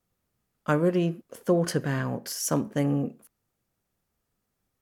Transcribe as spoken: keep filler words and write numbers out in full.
I really thought about something